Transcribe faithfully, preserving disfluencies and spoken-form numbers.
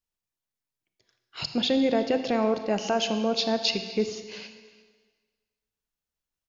Автомашины радиаторын урд ялаа шумуул шаад шигэхээс